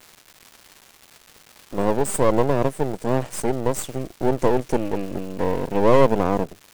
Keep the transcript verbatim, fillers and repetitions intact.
ما هو بص، يعني انا اعرفه ان طه حسين مصري، وانت قلت ال- ال- ال- الرواية بالعربي.